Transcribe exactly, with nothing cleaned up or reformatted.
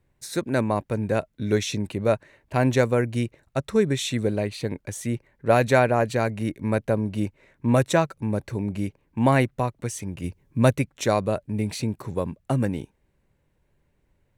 ꯁꯨꯞꯅ ꯃꯥꯄꯟꯗ ꯂꯣꯏꯁꯤꯟꯈꯤꯕ ꯊꯟꯖꯥꯚꯔꯒꯤ ꯑꯊꯣꯏꯕ ꯁꯤꯕ ꯂꯥꯏꯁꯪ ꯑꯁꯤ ꯔꯥꯖꯥꯔꯥꯖꯥꯒꯤ ꯃꯇꯝꯒꯤ ꯃꯆꯥꯛ ꯃꯊꯨꯝꯒꯤ ꯃꯥꯏꯄꯥꯛꯄꯁꯤꯡꯒꯤ ꯃꯇꯤꯛ ꯆꯥꯕ ꯅꯤꯡꯁꯤꯡ ꯈꯨꯚꯝ ꯑꯃꯅꯤ꯫